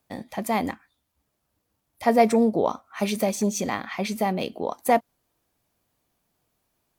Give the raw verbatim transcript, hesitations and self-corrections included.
嗯，他在哪？他在中国，还是在新西兰，还是在美国？在